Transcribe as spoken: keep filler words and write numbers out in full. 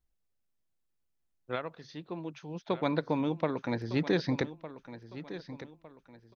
Claro que sí, con mucho gusto. Cuenta conmigo para lo que necesites. ¿En qué